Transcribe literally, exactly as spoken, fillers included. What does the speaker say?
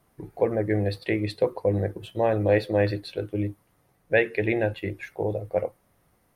kolmekümnest riigist Stockholmi, kus maailma esmaesitusele tulid väike linnadžiip Škoda Karoq.